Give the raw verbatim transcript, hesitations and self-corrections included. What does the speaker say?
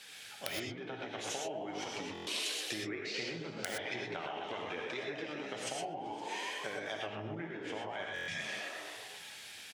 Og hele det, der ligger forud, fordi det er jo ikke selve behandlingen, der afgør det. Det er alt det, der ligger forud. Er der mulighed for, at